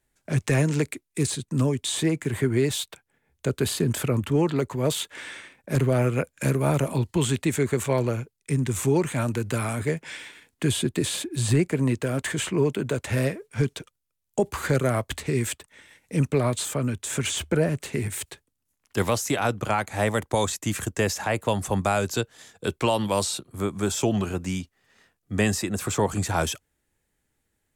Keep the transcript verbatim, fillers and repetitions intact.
Uiteindelijk is het nooit zeker geweest dat de Sint verantwoordelijk was. Er waren, er waren al positieve gevallen in de voorgaande dagen. Dus het is zeker niet uitgesloten dat hij het opgeraapt heeft in plaats van het verspreid heeft. Er was die uitbraak, hij werd positief getest, hij kwam van buiten. Het plan was, we, we zonderen die mensen in het verzorgingshuis